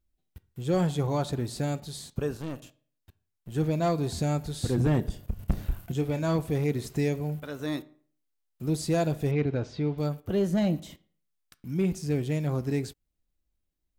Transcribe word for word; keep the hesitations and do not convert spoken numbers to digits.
Jorge Rocha dos Santos. Presente. Juvenal dos Santos. Presente. Juvenal Ferreira Estevão. Presente. Luciana Ferreira da Silva. Presente. Mirtes Eugênio Rodrigues.